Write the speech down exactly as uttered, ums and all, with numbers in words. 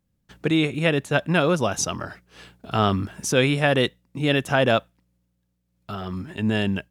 But he he had it. T- no, it was last summer. Um, so he had it. He had it tied up. Um, and then